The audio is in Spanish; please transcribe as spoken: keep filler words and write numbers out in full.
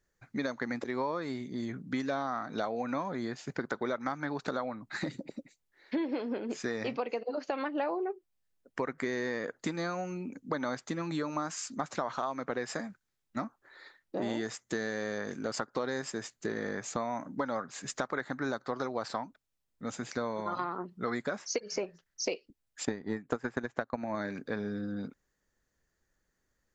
Mira, aunque me intrigó y, y vi la, la uno y es espectacular. Más me gusta la uno. Sí, ¿Y por qué te gusta más la uno? porque tiene un, bueno, es, tiene un guión más, más trabajado, me parece, ¿no? Y este, los actores, este, son, bueno, está por ejemplo el actor del Guasón, no sé si lo, Ah, lo ubicas. sí, sí, sí. Sí, y entonces él está como el, el